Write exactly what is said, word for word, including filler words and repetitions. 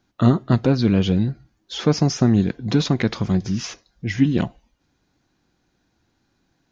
un impasse de la Gêne, soixante-cinq mille deux cent quatre-vingt-dix Juillan